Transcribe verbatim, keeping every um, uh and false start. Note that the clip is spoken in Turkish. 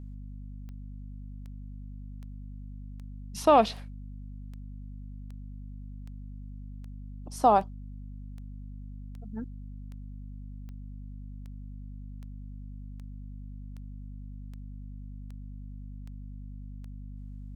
Sor. Sor. Hı hı.